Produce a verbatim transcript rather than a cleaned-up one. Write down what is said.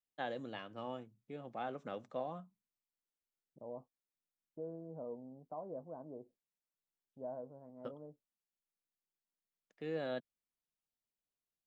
ra để mình làm thôi chứ không phải là lúc nào cũng có. Ủa, chứ thường tối giờ Phước làm gì? Giờ thường hàng ngày luôn đi. Cứ ờ,